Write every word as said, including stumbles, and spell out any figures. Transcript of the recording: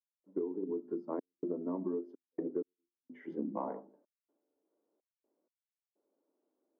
The building was designed with a number of sustainability features in mind.